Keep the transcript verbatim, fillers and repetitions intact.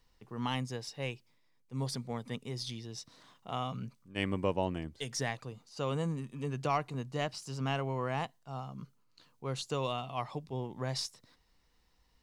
Like reminds us, hey, the most important thing is Jesus. Um, Name above all names. Exactly. So and then in the dark and the depths, doesn't matter where we're at. Um, we're still uh, our hope will rest